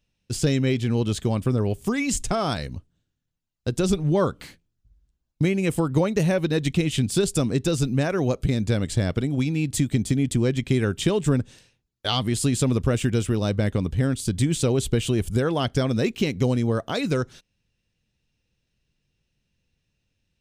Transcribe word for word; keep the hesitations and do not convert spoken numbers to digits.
the same age, and we'll just go on from there. We'll freeze time. That doesn't work. Meaning if we're going to have an education system, it doesn't matter what pandemic's happening. We need to continue to educate our children. Obviously, some of the pressure does rely back on the parents to do so, especially if they're locked down and they can't go anywhere either.